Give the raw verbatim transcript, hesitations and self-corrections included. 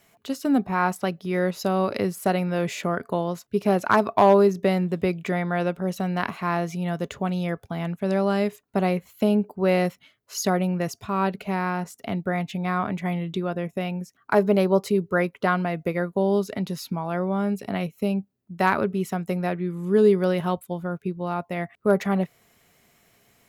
just in the past like year or so is setting those short goals because I've always been the big dreamer, the person that has, you know, the twenty year plan for their life. But I think with starting this podcast and branching out and trying to do other things, I've been able to break down my bigger goals into smaller ones. And I think that would be something that would be really, really helpful for people out there who are trying to